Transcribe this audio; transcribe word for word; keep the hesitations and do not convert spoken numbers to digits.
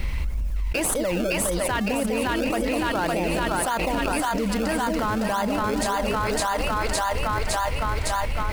इस ਲਈ ਸਾਡੇ ਰੇਲ ਪੱਟੀ ਵਾਲੇ ਸਾਥ ਸਾਥ ਡਿਜੀਟਲ ਦੁਕਾਨਦਾਰੀ